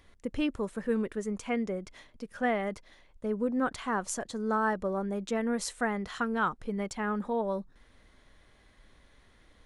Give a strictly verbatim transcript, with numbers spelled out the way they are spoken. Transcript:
The people for whom it was intended declared they would not have such a libel on their generous friend hung up in their town hall.